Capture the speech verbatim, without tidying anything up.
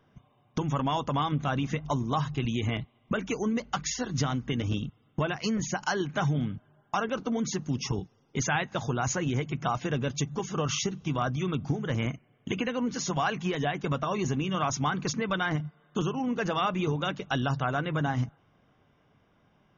तुम फरमाओ तमाम तारीफें अल्लाह के लिए हैं, बल्कि उनमें अक्सर जानते नहीं। वला इन सअलतहुम, और अगर तुम उनसे पूछो। इस आयत का खुलासा यह है कि काफिर अगरचे कुफ्र और शिर्क की वादियों में घूम रहे हैं, लेकिन अगर उनसे सवाल किया जाए कि बताओ ये जमीन और आसमान किसने बनाए हैं, तो जरूर उनका जवाब ये होगा कि अल्लाह ताला ने बनाए हैं।